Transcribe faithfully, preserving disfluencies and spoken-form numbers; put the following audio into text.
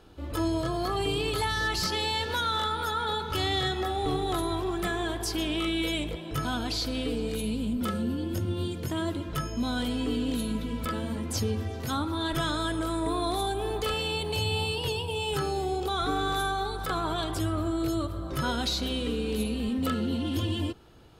তার মায়ের কাছে আমার আনন্দিনী উমা কাজও আসেনি।